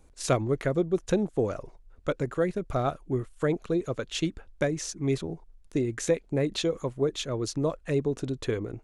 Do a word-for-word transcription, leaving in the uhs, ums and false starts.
Some were covered with tin foil, but the greater part were frankly of a cheap base metal, the exact nature of which I was not able to determine.